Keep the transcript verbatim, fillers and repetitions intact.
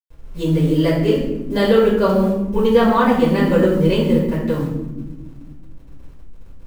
இந்த இல்லத்தில் நல்லொழுக்கமும் புனிதமான எண்ணங்களும் நிறைந்திருக்கட்டும்.